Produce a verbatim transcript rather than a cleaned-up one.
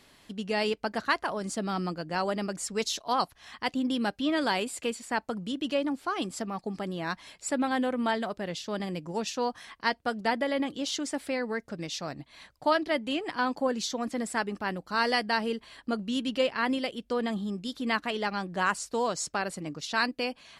Ibigay pagkakataon sa mga manggagawa na mag-switch off at hindi ma-penalize kaysa sa pagbibigay ng fine sa mga kumpanya sa mga normal na operasyon ng negosyo at pagdadala ng issue sa Fair Work Commission. Kontra din ang koalisyon sa nasabing panukala dahil magbibigay anila ito ng hindi kinakailangang gastos para sa negosyante